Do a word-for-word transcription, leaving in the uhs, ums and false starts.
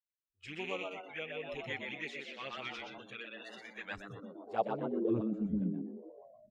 যুবভারতী ক্রীড়াঙ্গন থেকে বিদেশে সরাসরি সম্প্রচারের প্রস্তুতিতে ব্যস্ত জাপানের